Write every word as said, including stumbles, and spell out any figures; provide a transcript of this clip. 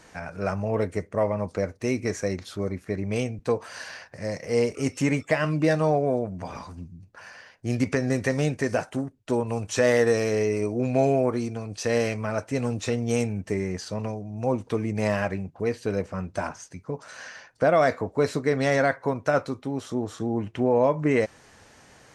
eh, l'amore che provano per te, che sei il suo riferimento, eh, e, e ti ricambiano, boh, indipendentemente da tutto, non c'è eh, umori, non c'è malattie, non c'è niente, sono molto lineari in questo ed è fantastico. Però ecco, questo che mi hai raccontato tu su- sul tuo hobby